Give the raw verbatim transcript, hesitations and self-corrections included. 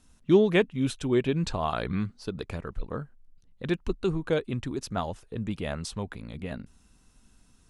"You'll get used to it in time," said the caterpillar, and it put the hookah into its mouth and began smoking again.